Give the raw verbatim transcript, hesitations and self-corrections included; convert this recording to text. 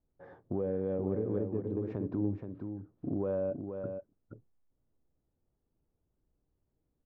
وريد ديد ريدمشن اتنين و...